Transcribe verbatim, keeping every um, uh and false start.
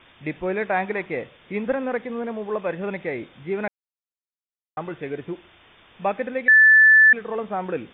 ഡിപ്പോയിലെ ടാങ്കിലേക്ക് ഇന്ധനം നിറയ്ക്കുന്നതിന് മുമ്പുള്ള പരിശോധനയ്ക്കായി ജീവനക്കാർ സാമ്പിൾ ശേഖരിച്ചു. ബക്കറ്റിലേക്ക് ലിറ്ററോളം സാമ്പിളിൽ